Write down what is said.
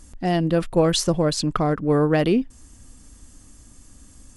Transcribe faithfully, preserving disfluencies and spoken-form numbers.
And of course the horse and cart were ready.